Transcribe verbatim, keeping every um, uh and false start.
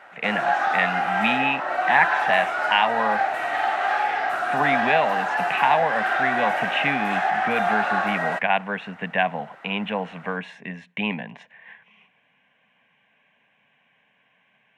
in us, and we access our free will. It's the power of free will to choose good versus evil, God versus the devil, angels versus demons.